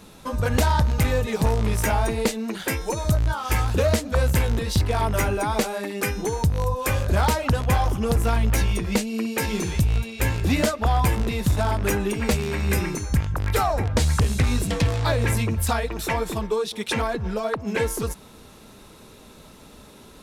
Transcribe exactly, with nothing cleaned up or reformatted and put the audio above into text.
Und wenn laden wir die Homies ein, denn wir sind nicht gern allein. Der eine braucht nur sein T V, wir brauchen die Family. Go! In diesen eisigen Zeiten voll von durchgeknallten Leuten ist es